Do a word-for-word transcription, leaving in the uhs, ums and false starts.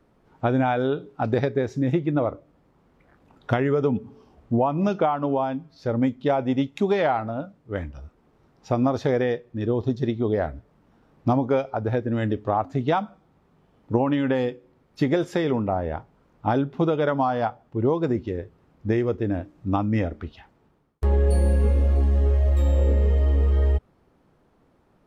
അതിനാൽ അദ്ദേഹത്തെ സ്നേഹിക്കുന്നവർ കഴിവതും വന്നു കാണുവാൻ ശ്രമിക്കാതിരിക്കുകയാണ് വേണ്ടത്. സന്ദർശകരെ നിരോധിച്ചിരിക്കുകയാണ്. നമുക്ക് അദ്ദേഹത്തിന് വേണ്ടി പ്രാർത്ഥിക്കാം. റോണിയുടെ ചികിത്സയിലുണ്ടായ അത്ഭുതകരമായ പുരോഗതിക്ക് ദൈവത്തിന് നന്ദി അർപ്പിക്കാം.